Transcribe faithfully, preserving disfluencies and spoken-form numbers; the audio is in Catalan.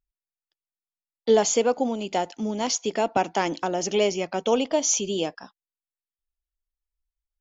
La seva comunitat monàstica pertany a l'Església Catòlica Siríaca.